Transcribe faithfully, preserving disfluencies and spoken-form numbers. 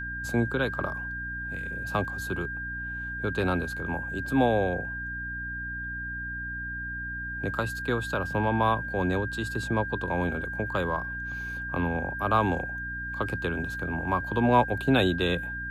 過ぎくらいから、えー、参加する予定なんですけども、いつも寝かしつけをしたらそのままこう寝落ちしてしまうことが多いので、今回はあのアラームをかけてるんですけども、まあ子供が起きないで